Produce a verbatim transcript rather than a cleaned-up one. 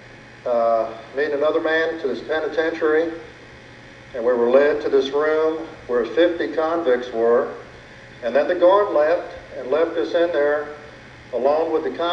Uh, me and another man to this penitentiary, and we were led to this room where fifty convicts were, and then the guard left and left us in there along with the convicts.